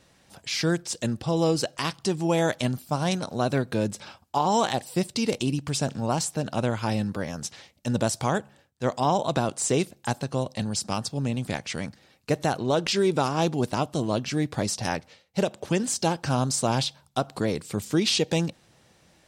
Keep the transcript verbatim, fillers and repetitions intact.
Shirts and polos, activewear, and fine leather goods, all at fifty to eighty percent less than other high-end brands. And the best part? They're all about safe, ethical, and responsible manufacturing. Get that luxury vibe without the luxury price tag. Hit up quince.com slash upgrade for free shipping.